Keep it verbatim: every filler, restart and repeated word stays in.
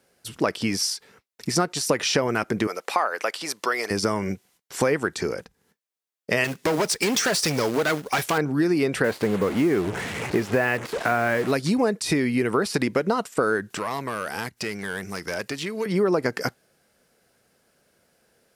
like he's he's not just like showing up and doing the part, like he's bringing his own flavor to it. And but what's interesting though, what I, I find really interesting about you is that uh, like you went to university, but not for drama or acting or anything like that. Did you? You were like a, a